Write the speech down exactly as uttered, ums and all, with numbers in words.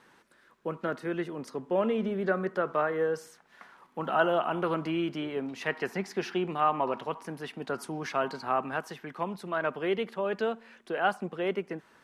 Und natürlich unsere Bonnie, die wieder mit dabei ist. Und alle anderen, die, die im Chat jetzt nichts geschrieben haben, aber trotzdem sich mit dazu geschaltet haben. Herzlich willkommen zu meiner Predigt heute, zur ersten Predigt in